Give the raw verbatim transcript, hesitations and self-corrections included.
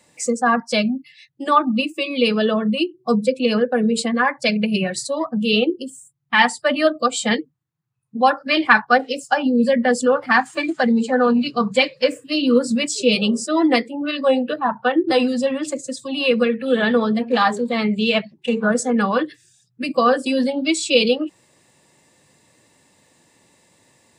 access are checked, not the field level or the object level permission are checked here. So again, if as per your question, what will happen if a user does not have field permission on the object if we use with sharing? So nothing will going to happen. The user will successfully able to run all the classes and the app triggers and all, because using with sharing